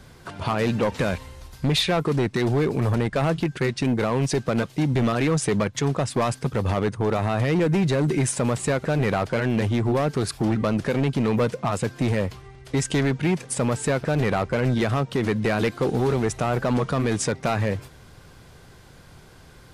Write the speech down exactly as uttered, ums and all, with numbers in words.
File doctor Mishra को देते हुए उन्होंने कहा कि ट्रेंचिंग ग्राउंड से पनपती बीमारियों से बच्चों का स्वास्थ्य प्रभावित हो रहा है। यदि जल्द इस समस्या का निराकरण नहीं हुआ तो स्कूल बंद करने की नौबत आ सकती है। इसके विपरीत समस्या का निराकरण यहाँ के विद्यालय को और विस्तार का मौका मिल सकता है।